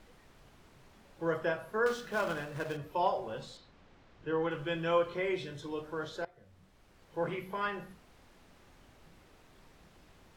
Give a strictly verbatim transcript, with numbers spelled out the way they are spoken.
For if that first covenant had been faultless, there would have been no occasion to look for a second. For he find,